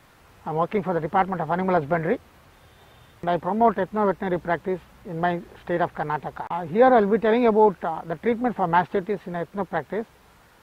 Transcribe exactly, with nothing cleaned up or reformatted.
I am working for the Department of Animal Husbandry and I promote ethno-veterinary practice in my state of Karnataka. Uh, here I will be telling about uh, the treatment for mastitis in ethno practice.